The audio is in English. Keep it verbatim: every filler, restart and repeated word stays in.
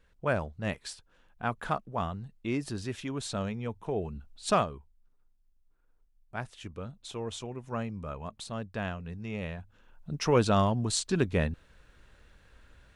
Well, next, our cut one is as if you were sowing your corn. So, Bathsheba saw a sort of rainbow upside down in the air, and Troy's arm was still again.